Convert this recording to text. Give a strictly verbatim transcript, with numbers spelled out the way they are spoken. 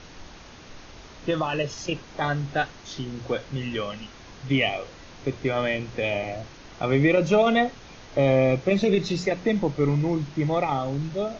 che vale settantacinque milioni di euro. Effettivamente avevi ragione. Eh, penso che ci sia tempo per un ultimo round.